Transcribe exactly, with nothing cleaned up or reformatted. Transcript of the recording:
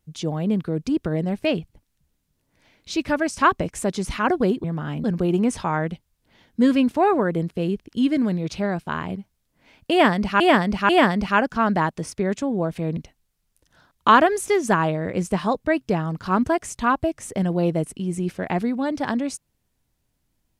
join and grow deeper in their faith. She covers topics such as how to wait your mind when waiting is hard, moving forward in faith even when you're terrified, and how, and, how, and how to combat the spiritual warfare. Autumn's desire is to help break down complex topics in a way that's easy for everyone to understand.